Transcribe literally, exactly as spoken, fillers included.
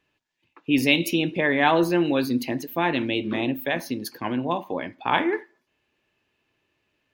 His anti-imperialism was intensified and made manifest in his Commonwealth or Empire?